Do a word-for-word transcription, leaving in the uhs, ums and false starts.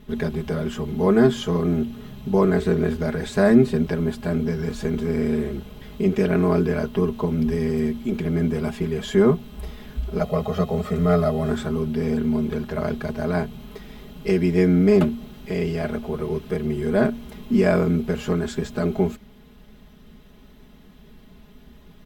Mercat literal són bones, són bones en els darrers anys, en termes tant de descens de interanual de l'atur com d'increment de l'afiliació, la qual cosa confirma la bona salut del món del treball català. Evidentment, hi ha recorregut per millorar, hi ha persones que estan confinades